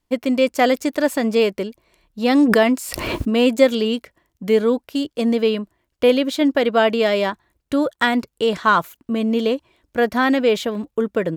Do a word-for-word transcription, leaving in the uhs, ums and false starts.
അദ്ദേഹത്തിന്റെ ചലച്ചിത്ര സഞ്ചയത്തിൽ young guns, major league, the rookie എന്നിവയും ടെലിവിഷൻ പരിപാടിയായ ടു ആൻഡ് എ ഹാഫ് മെന്നിലെ പ്രധാന വേഷവും ഉൾപ്പെടുന്നു.